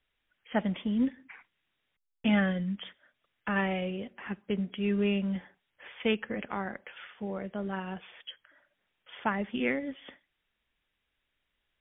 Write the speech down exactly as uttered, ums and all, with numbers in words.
seventeen, and I have been doing sacred art for the last five years.